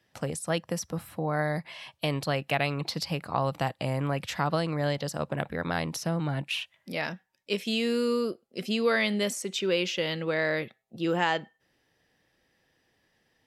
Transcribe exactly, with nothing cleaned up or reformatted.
place like this before, and like getting to take all of that in. Like traveling really does open up your mind so much. Yeah. If you if you were in this situation where you had